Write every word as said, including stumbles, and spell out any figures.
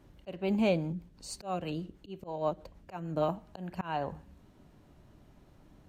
Erbyn hyn, stori i fod ganddo yn cael.